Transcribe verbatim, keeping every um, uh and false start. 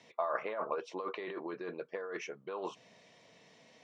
are hamlets located within the parish of Bilsby.